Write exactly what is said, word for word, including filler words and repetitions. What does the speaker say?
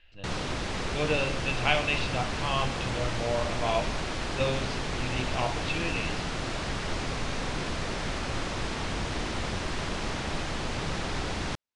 Go to the tile nation dot com to learn more about those unique opportunities.